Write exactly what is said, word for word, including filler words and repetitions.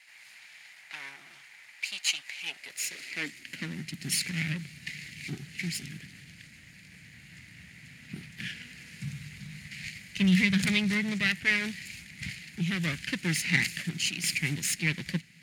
uh, peachy pink. It's so hard coming to describe. Oh, here's another. Can you hear the hummingbird in the background? We have a Kipper's hack, and she's trying to scare the Kipper.